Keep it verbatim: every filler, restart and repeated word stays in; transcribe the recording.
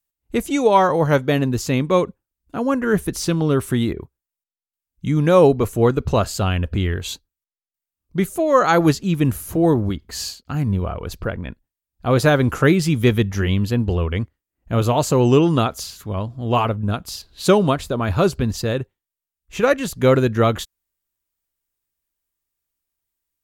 If you are or have been in the same boat, I wonder if it's similar for you. You know before the plus sign appears. Before I was even four weeks, I knew I was pregnant. I was having crazy vivid dreams and bloating. I was also a little nuts, well, a lot of nuts, so much that my husband said, "Should I just go to the drugstore?"